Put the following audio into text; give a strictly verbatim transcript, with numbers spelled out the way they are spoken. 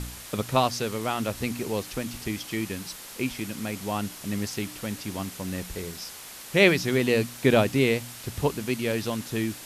of a class of around, I think it was, twenty-two students. Each student made one and then received twenty-one from their peers. Here it's a really a good idea to put the videos onto